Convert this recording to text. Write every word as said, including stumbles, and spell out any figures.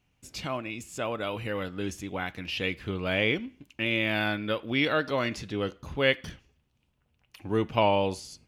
It's Tony Soto here with Lucy Wack and Shea Coulee, and we are going to do a quick RuPaul's